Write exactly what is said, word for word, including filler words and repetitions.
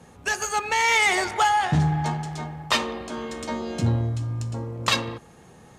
This is a man's world.